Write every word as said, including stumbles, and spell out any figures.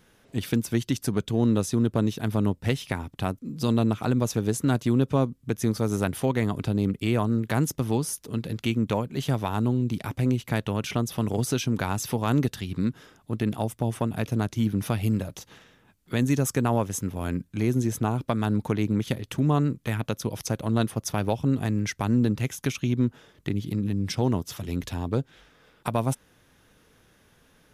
Ich finde es wichtig zu betonen, dass Juniper nicht einfach nur Pech gehabt hat, sondern nach allem, was wir wissen, hat Juniper bzw. sein Vorgängerunternehmen E.ON ganz bewusst und entgegen deutlicher Warnungen die Abhängigkeit Deutschlands von russischem Gas vorangetrieben und den Aufbau von Alternativen verhindert. Wenn Sie das genauer wissen wollen, lesen Sie es nach bei meinem Kollegen Michael Thumann. Der hat dazu auf Zeit Online vor zwei Wochen einen spannenden Text geschrieben, den ich Ihnen in den Shownotes verlinkt habe. Aber was